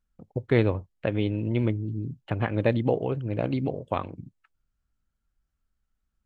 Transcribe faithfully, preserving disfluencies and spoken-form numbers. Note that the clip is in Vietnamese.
ok rồi, tại vì như mình chẳng hạn người ta đi bộ ấy, người ta đi bộ khoảng